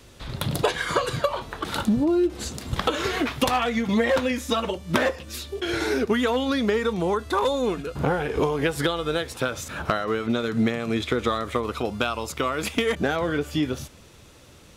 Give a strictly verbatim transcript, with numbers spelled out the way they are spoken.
What? Ah, you manly son of a bitch! We only made him more toned! Alright, well I guess it's gone to the next test. Alright, we have another manly Stretch Armstrong with a couple battle scars here. Now we're gonna see this.